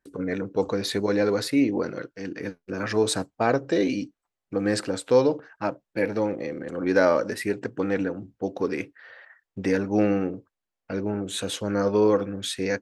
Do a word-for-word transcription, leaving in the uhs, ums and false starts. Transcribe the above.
ponerle un poco de cebolla, algo así, y bueno, el, el, el arroz aparte y lo mezclas todo. Ah, perdón, eh, me olvidaba decirte ponerle un poco de, de algún, algún sazonador, no sé,